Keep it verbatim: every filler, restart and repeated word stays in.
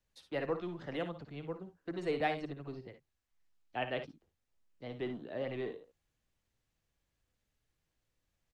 يعني برضو خلينا منطقيين، برضو فيلم زي ده هينزل منه جزء تاني يعني، ده اكيد. يعني بال يعني ب...